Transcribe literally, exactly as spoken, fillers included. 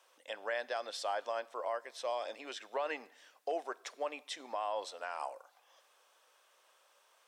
and ran down the sideline for Arkansas, and he was running over twenty-two miles an hour.